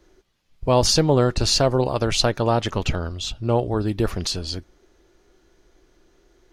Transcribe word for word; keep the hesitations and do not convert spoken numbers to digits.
While similar to several other psychological terms, noteworthy differences exist.